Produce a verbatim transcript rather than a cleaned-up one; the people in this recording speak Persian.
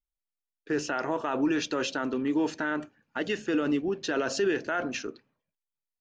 پسرها قبولش داشتند و میگفتند اگه فلانی بود جلسه بهتر میشد.